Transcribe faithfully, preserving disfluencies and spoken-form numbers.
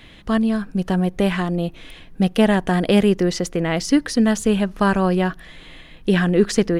Kampanja, mitä me tehdään, niin me kerätään erityisesti näin syksynä siihen varoja ihan yksityisille